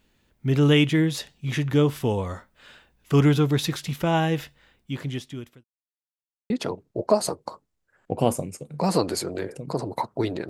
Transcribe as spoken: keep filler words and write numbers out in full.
Middle-agers, you should go for. Voters over sixty-five, you can just do it for. 姉ちゃん、お母さんか。お母さんですかね。お母さんですよね。お母さんもかっこいいんだよ